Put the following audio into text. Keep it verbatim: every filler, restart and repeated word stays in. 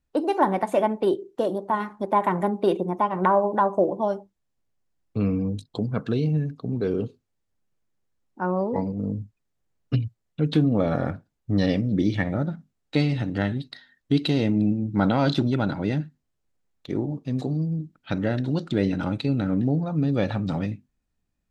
Ít nhất là người ta sẽ ganh tị, kệ người ta, người ta càng ganh tị thì người ta càng đau đau khổ thôi. Ừ, cũng hợp lý ha, cũng được. Ừ. Còn nói chung là nhà em bị hàng đó đó, cái thành ra biết, biết cái em mà nó ở chung với bà nội á, kiểu em cũng thành ra em cũng ít về nhà nội, kiểu nào em muốn lắm mới về thăm nội.